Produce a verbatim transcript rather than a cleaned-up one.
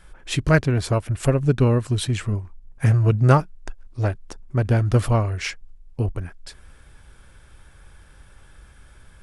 She planted herself in front of the door of Lucy's room, and would not let Madame Defarge open it.